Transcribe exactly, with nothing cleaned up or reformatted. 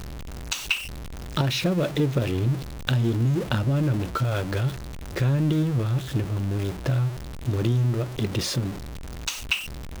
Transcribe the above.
Ashaba Evelyn aine abaana mukaaga kandi aba nibamweta Murindwa Edison.